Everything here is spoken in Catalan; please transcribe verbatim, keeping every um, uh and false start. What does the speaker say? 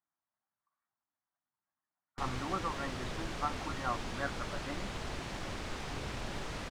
Ambdues organitzacions van coordinar el comerç de patents